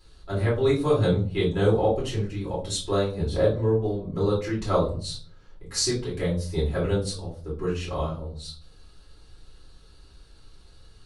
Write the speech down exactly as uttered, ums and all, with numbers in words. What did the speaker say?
Unhappily for him, he had no opportunity of displaying his admirable military talents, except against the inhabitants of the British Isles.